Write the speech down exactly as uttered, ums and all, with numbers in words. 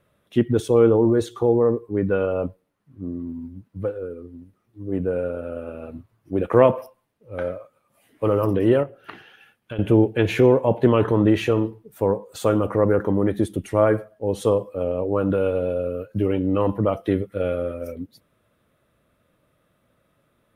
keep the soil always covered with a um, with a with a crop uh, all along the year, and to ensure optimal condition for soil microbial communities to thrive also uh, when the during non-productive uh,